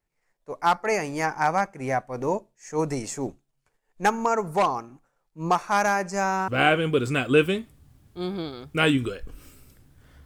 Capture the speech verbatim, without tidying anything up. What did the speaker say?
तो आपणे अहींया आवा क्रियापदों शोधीशुं। Number one, Maharaja. Vibing, but it's not living. Mm-hmm. Now you go ahead.